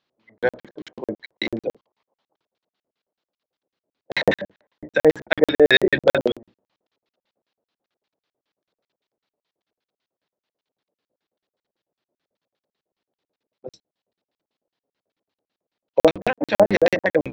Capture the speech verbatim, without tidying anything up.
جرافيك وشغل تقيل ده. أنت عايز حاجة اللي هي إيه البدوي دي. بس. هو البتاع مش عادي أي حاجة من